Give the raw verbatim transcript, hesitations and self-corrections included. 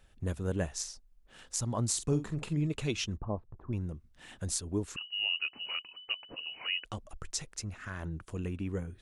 Nevertheless, some unspoken communication passed between them, and Sir Wilfrid up a protecting hand for Lady Rose.